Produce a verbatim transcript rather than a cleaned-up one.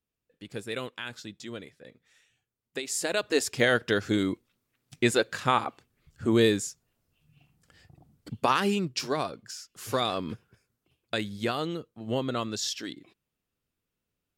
because they don't actually do anything. They set up this character who is a cop who is buying drugs from a young woman on the street.